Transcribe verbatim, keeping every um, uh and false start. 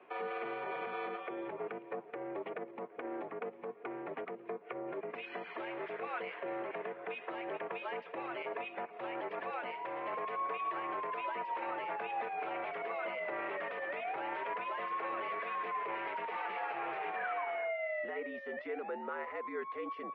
Ladies and gentlemen, may I have your attention,